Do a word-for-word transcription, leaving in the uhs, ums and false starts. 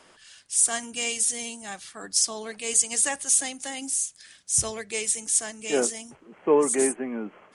sun gazing. I've heard solar gazing. Is that the same things? Solar gazing, sun gazing? Yes. Solar gazing is